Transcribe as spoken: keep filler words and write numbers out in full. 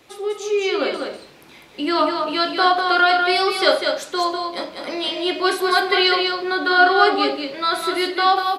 Случилось? Я, я так торопился, что не, не посмотрел на дороге, на светофор.